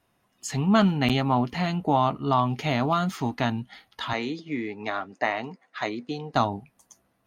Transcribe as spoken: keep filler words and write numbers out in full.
請問你有無聽過浪茄灣附近睇魚岩頂喺邊度